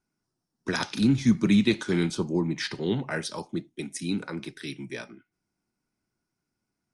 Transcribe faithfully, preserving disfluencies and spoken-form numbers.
Plug-in-Hybride können sowohl mit Strom als auch mit Benzin angetrieben werden.